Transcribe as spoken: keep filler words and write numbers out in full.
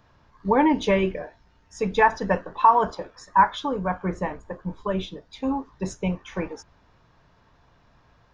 Werner Jaeger suggested that the Politics actually represents the conflation of two distinct treatises.